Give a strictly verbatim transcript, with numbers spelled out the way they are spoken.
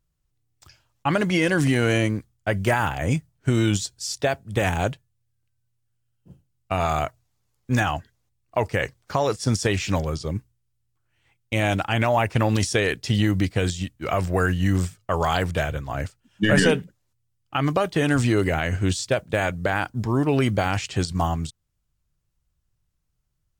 I'm going to be interviewing a guy whose stepdad, uh, now, okay, call it sensationalism. And I know I can only say it to you because of where you've arrived at in life. I said, I'm about to interview a guy whose stepdad ba- brutally bashed his mom's.